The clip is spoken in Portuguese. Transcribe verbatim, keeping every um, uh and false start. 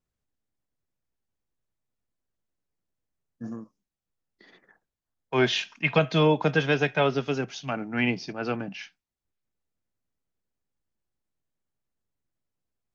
Uhum. Pois, e quanto, quantas vezes é que estavas a fazer por semana, no início, mais ou menos?